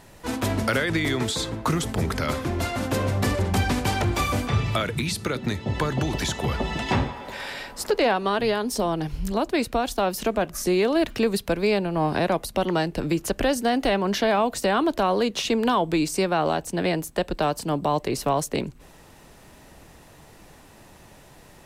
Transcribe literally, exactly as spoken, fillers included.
Raidījums Krustpunktā ar izpratni par būtisko. Studijā Mārija Ansone. Latvijas pārstāvis Roberts Zīle ir kļuvis par vienu no Eiropas parlamenta viceprezidentiem, un šajā augstajā amatā līdz šim nav bijis ievēlēts neviens deputāts no Baltijas valstīm.